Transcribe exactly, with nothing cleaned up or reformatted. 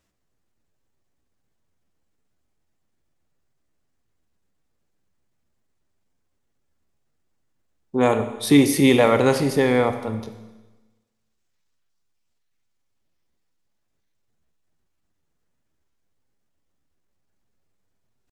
Claro, sí, sí, la verdad sí se ve bastante.